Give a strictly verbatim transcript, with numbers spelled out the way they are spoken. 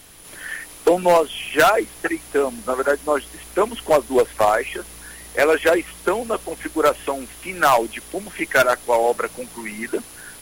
Então nós já estreitamos, na verdade nós estamos com as duas faixas, elas já estão na configuração final de como ficará com a obra concluída.